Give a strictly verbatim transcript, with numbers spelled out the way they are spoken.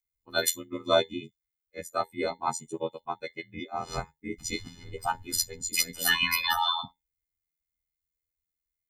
Menarik mundur lagi. Estavia masih coba untuk mantekin di arah B C. Di akhir tensi mereka.